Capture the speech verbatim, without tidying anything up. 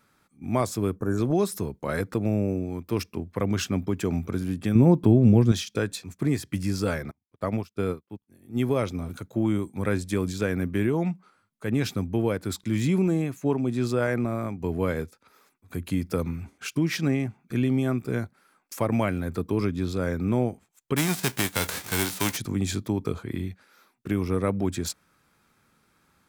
массовое производство, поэтому то, что промышленным путем произведено, то можно считать, в принципе, дизайном. Потому что тут неважно, какой раздел дизайна берем, конечно, бывают эксклюзивные формы дизайна, бывают какие-то штучные элементы. Формально это тоже дизайн, но в принципе, как, как говорится, учат в институтах и при уже работе с